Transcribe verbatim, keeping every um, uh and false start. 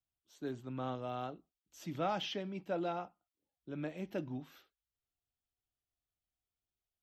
says the Maharal, Tziva Hashem mitala lema'et haguf.